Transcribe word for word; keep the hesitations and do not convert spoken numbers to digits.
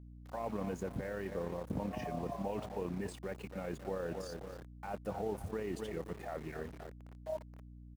Problem is a variable or function with multiple misrecognized words. Add the whole phrase to your vocabulary.